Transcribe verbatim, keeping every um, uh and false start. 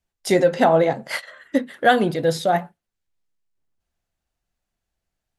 觉得漂亮，让你觉得帅。